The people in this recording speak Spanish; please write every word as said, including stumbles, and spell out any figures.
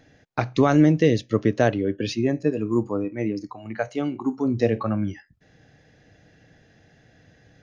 Actualmente es propietario y presidente del grupo de medios de comunicación Grupo Intereconomía.